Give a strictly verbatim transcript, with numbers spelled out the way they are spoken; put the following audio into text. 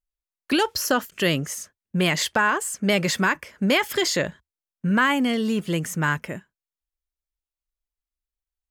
Club Soft Drinks. Mehr Spaß, mehr Geschmack, mehr Frische. Meine Lieblingsmarke.